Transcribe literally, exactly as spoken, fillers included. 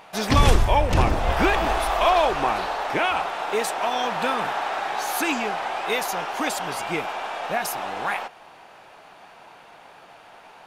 Is low. Oh, my goodness. Oh, my God. It's all done. See ya. It's a Christmas gift. That's a wrap.